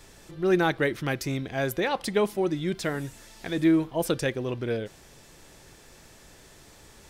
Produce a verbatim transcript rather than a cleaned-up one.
Really not great for my team as they opt to go for the U-turn, and they do also take a little bit of